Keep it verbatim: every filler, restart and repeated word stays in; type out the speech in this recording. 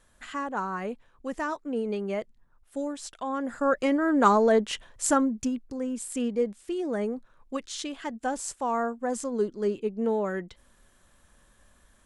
Had I, without meaning it, forced on her inner knowledge some deeply seated feeling which she had thus far resolutely ignored?